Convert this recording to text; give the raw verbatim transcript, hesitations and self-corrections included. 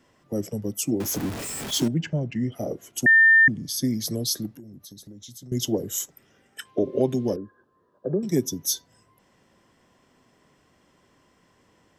wife number two or three. So which mouth do you have to say he's not sleeping with his legitimate wife or other wife? I don't get it.